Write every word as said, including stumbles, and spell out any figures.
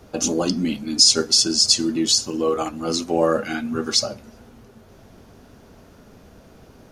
provides light maintenance services to reduce the load on Reservoir and Riverside.